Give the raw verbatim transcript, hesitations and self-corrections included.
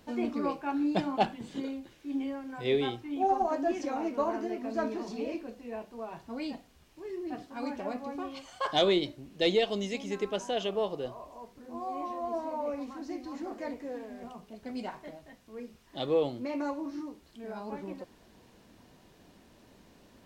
Avec le camion, tu sais, il n'en a oui. pas pu. Oh, attention, les bordels, vous en faisiez côté à toi. Oui. Oui, oui. Ah oui, tu vois. Ah oui, d'ailleurs, on disait qu'ils étaient pas sages à bord. Oh, ils faisaient toujours quelques... quelques miracles. Oui. Ah bon? Même à Roujout. Même à Roujout.